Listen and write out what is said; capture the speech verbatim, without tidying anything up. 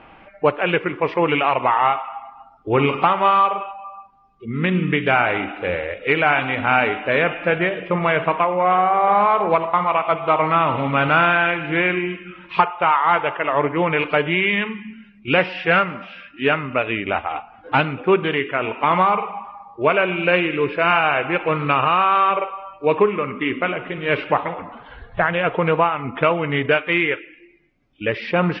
وتألف الفصول الأربعة، والقمر من بدايته إلى نهايته يبتدئ ثم يتطور، والقمر قدرناه منازل حتى عاد كالعرجون القديم. لا الشمس ينبغي لها أن تدرك القمر ولا الليل سابق النهار، وكل في فلك يسبحون. يعني أكو نظام كوني دقيق، لا الشمس